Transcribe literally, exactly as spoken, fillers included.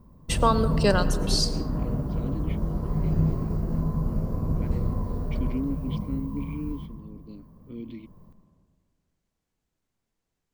Düşmanlık yaratmış. Çocuğunu hırslandırıyorsun orada. Öyle